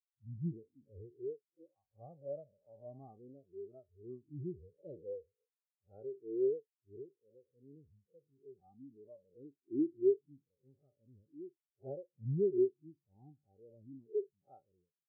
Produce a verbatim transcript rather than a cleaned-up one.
આ દ્વારા બતાવવામાં આવેલા બેવડા ધોરણ એ હતા કે જ્યારે એ વિરોધ પ્રદર્શનની હિંસકીય ગામી લેવા બદલ એક વ્યક્તિ પ્રશંસા કરી હતી ત્યારે અન્ય વ્યક્તિ સમાન કાર્યવાહી માટે ટીકા કરી હતી.